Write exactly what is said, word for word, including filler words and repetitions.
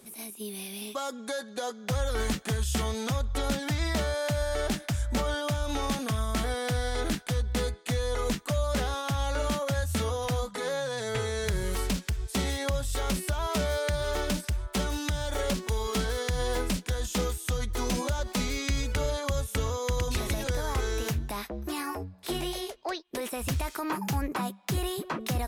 Es así, bebé. Pa' que te acuerdes que yo no te olvidé. Volvámonos a ver, que te quiero cobrar los besos que debes. Si vos ya sabes que me repodés, que yo soy tu gatito y vos sos mi bebé. Yo soy tu gatita, miau, kitty. Uy, dulcecita como un daiquiri. Quiero